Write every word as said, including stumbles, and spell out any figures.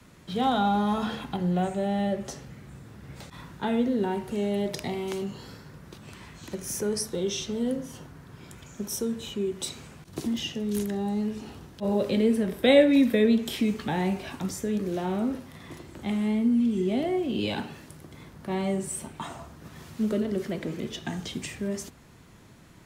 Yeah, I love it. I really like it, and it's so spacious. It's so cute. Let me show you guys. Oh, it is a very very cute bag. I'm so in love. And yeah, yeah. Guys, I'm gonna look like a rich auntie, trust.